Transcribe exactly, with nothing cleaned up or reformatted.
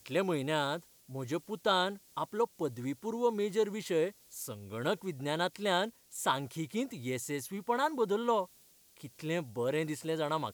फाटल्या म्हयन्यांत म्हज्या पुतान आपलो पदवीपूर्व मेजर विशय संगणक विज्ञानांतल्यान सांख्यिकींत येसस्वीपणान बदल्लो. कितलें बरें दिसलें जाणा म्हाका.